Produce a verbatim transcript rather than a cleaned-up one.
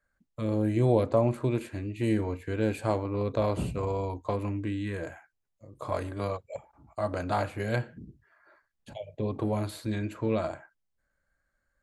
呃，以我当初的成绩，我觉得差不多到时候高中毕业，呃考一个二本大学，差不多读完四年出来，